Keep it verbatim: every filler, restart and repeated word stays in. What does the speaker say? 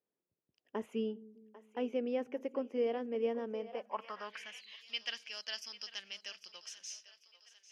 Así, hay semillas que se consideran medianamente ortodoxas, mientras que otras son totalmente ortodoxas.